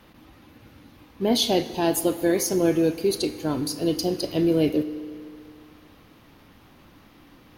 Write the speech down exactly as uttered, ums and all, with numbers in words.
Mesh head pads look very similar to acoustic drums and attempt to emulate their